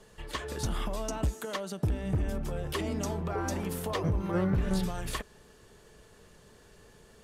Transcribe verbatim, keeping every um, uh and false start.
There's a whole lot of girls up in here, but ain't nobody fuck with my bitch, my